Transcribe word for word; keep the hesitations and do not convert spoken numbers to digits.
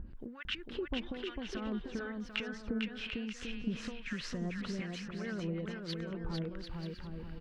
Would you keep Would a hopeless arm thrust just in case? The soldier said, wearily at his blowpipe.